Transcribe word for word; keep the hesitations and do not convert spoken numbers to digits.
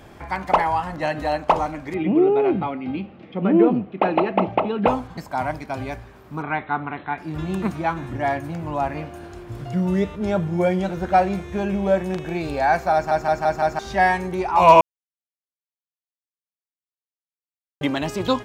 Kan kemewahan jalan-jalan ke luar negeri libur hmm. lebaran tahun ini. Coba hmm. dong kita lihat di spill dong. Sekarang kita lihat mereka-mereka ini yang berani ngeluarin duitnya banyak sekali ke luar negeri ya. Salah salah salah salah salah Shandy. Oh. Di mana sih itu?